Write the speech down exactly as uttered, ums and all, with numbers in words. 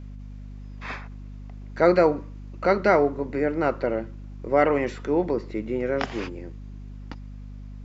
Когда, когда у губернатора Воронежской области день рождения?